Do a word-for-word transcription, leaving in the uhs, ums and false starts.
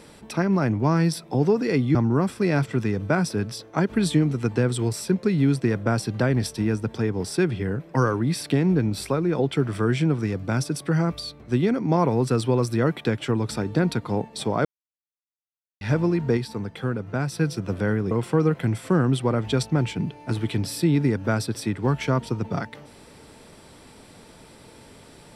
Timeline-wise, although the Ayyubids come roughly after the Abbasids, I presume that the devs will simply use the Abbasid dynasty as the playable civ here, or a reskinned and slightly altered version of the Abbasids perhaps. The unit models as well as the architecture looks identical, so I heavily based on the current Abbasids at the very least. So further confirms what I've just mentioned, as we can see the Abbasid siege workshops at the back.